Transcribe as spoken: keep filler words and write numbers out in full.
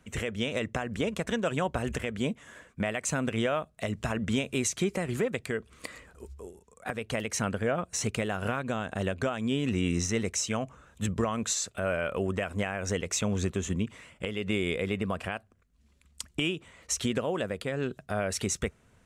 très bien, elle parle bien. Catherine Dorion parle très bien, mais Alexandria, elle parle bien. Et ce qui est arrivé avec eux, avec Alexandria, c'est qu'elle a, elle a gagné les élections du Bronx euh, aux dernières élections aux États-Unis. Elle est, des, elle est démocrate. Et ce qui est drôle avec elle, euh, ce qui est spectaculaire,